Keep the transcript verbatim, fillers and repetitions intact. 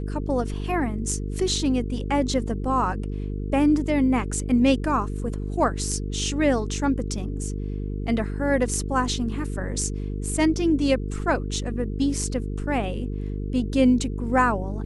couple of herons fishing at the edge of the bog bend their necks and make off with hoarse, shrill trumpetings, and a herd of splashing heifers, scenting the approach of a beast of prey, begin to growl